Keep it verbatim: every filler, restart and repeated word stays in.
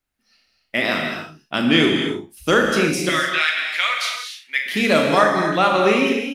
And a new thirteen star Diamond Coach, Nikita Martin-Lavallée.